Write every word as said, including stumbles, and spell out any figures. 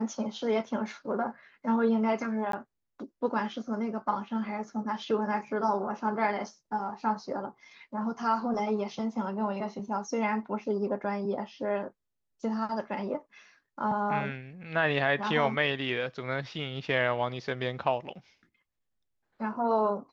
寝室也挺熟的，然后应该就是不不管是从那个榜上还是从他室友那知道我上这儿来呃上学了，然后他后来也申请了跟我一个学校，虽然不是一个专业，是其他的专业，呃，嗯，那你还挺有然后魅力的，总能吸引一些人往你身边靠拢。然后